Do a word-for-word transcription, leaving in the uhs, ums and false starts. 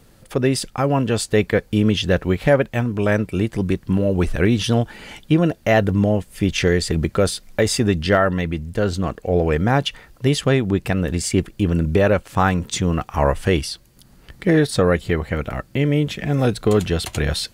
For this, I want to just take an image that we have it and blend a little bit more with original, even add more features, because I see the jar maybe does not all the way match. This way we can receive even better fine tune our face. Okay, so right here we have our image, and let's go just press